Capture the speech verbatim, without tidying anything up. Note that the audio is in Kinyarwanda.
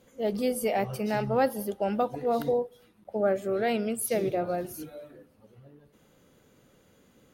Yagize ati “Nta mbabazi zigomba kubaho ku bajura, iminsi yabo irabaze.